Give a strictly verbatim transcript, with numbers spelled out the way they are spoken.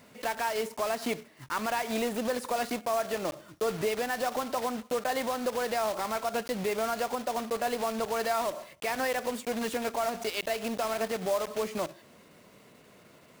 টাকা এই স্কলারশিপ আমরা এলিজিবল স্কলারশিপ পাওয়ার জন্য। তো দেবে না যখন তখন টোটালি বন্ধ করে দেওয়া হোক। আমার কথা হচ্ছে দেবে না যখন তখন টোটালি বন্ধ করে দেওয়া হোক। কেন এরকম স্টুডেন্টের সঙ্গে করা হচ্ছে, এটাই কিন্তু আমার কাছে বড় প্রশ্ন।